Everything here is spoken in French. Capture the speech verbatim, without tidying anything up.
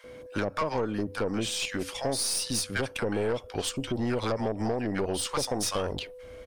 La parole est à Monsieur Francis Vercamer pour soutenir l'amendement numéro soixante-cinq.